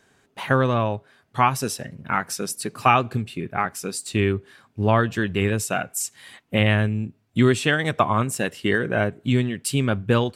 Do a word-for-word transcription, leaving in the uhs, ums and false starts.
parallel processing, access to cloud compute, access to larger data sets. And you were sharing at the onset here that you and your team have built